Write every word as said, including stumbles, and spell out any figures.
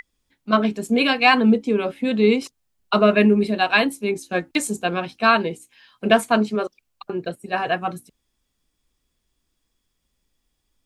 mache ich das mega gerne mit dir oder für dich. Aber wenn du mich ja da reinzwingst, vergiss es, dann mache ich gar nichts. Und das fand ich immer so spannend, dass die da halt einfach das